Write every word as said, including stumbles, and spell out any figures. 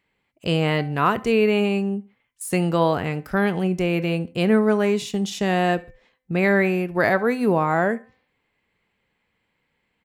and not dating, single and currently dating, in a relationship, married, wherever you are,